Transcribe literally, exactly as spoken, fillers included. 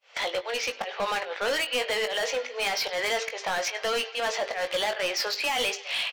El alcalde municipal Juan Manuel Rodríguez debido a las intimidaciones de las que estaban siendo víctimas a través de las redes sociales.